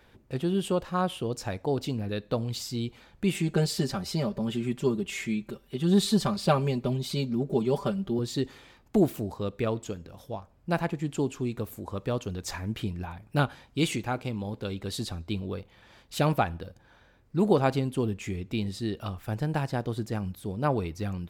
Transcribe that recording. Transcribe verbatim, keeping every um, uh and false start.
也就是说他所采购进来的东西必须跟市场现有东西去做一个区隔，也就是市场上面东西如果有很多是不符合标准的话，那他就去做出一个符合标准的产品来，那也许他可以谋得一个市场定位。相反的，如果他今天做的决定是呃，反正大家都是这样做，那我也这样